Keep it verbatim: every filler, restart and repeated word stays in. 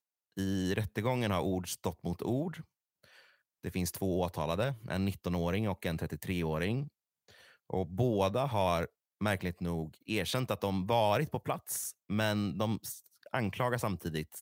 I rättegången har ord stått mot ord. Det finns två åtalade, en nittonåring och en trettiotre-åring. Och båda har märkligt nog erkänt att de varit på plats, men de anklagar samtidigt